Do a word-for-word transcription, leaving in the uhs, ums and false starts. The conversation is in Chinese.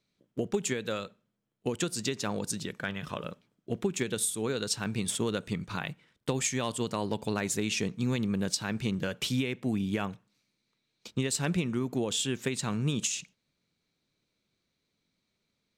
我不觉得，我就直接讲我自己的概念好了。我不觉得所有的产品、所有的品牌都需要做到 localization， 因为你们的产品的 T A 不一样。你的产品如果是非常 niche，